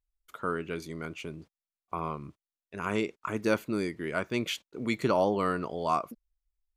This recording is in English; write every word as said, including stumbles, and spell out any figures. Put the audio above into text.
courage, as you mentioned. Um, and I I definitely agree. I think sh- we could all learn a lot